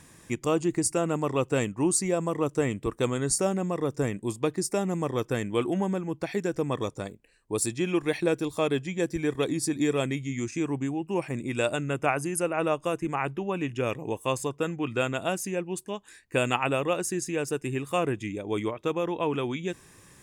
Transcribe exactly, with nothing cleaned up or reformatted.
في طاجكستان مرتين، روسيا مرتين، تركمانستان مرتين، أوزبكستان مرتين، والأمم المتحدة مرتين. وسجل الرحلات الخارجية للرئيس الإيراني يشير بوضوح إلى أن تعزيز العلاقات مع الدول الجارة وخاصة بلدان آسيا الوسطى كان على رأس سياسته الخارجية، ويعتبر أولوية